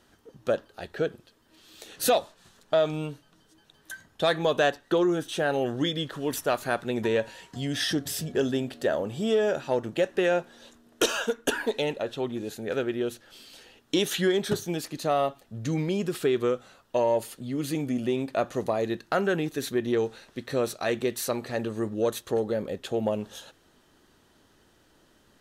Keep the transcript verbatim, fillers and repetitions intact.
but I couldn't. So, um, talking about that, go to his channel, really cool stuff happening there. You should see a link down here, how to get there. And I told you this in the other videos. If you're interested in this guitar, do me the favor of using the link I provided underneath this video, because I get some kind of rewards program at Thomann